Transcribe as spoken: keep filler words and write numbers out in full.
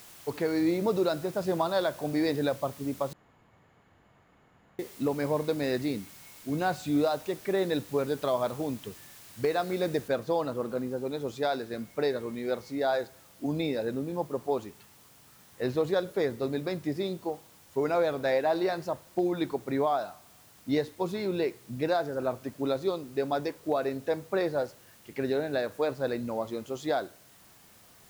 Lo que vivimos durante esta semana de la convivencia y la participación, lo mejor de Medellín, una ciudad que cree en el poder de trabajar juntos, ver a miles de personas, organizaciones sociales, empresas, universidades unidas en un mismo propósito. El Social Fest dos mil veinticinco fue una verdadera alianza público-privada y es posible gracias a la articulación de más de cuarenta empresas que creyeron en la fuerza de la innovación social.